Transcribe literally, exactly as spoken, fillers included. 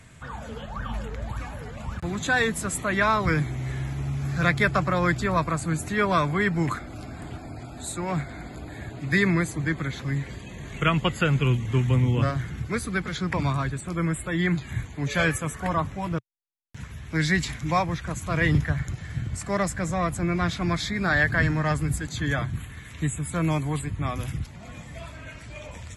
Получається, стояли, ракета пролетіла, просвистіла, вибух, все, дим, ми сюди прийшли. Прям по центру довбануло. Да. Ми сюди прийшли допомагати, сюди ми стоїмо, получається, скоро ходить, лежить бабушка старенька. Скоро сказала, це не наша машина, а яка йому різниця чия, якщо все одно відвозити треба.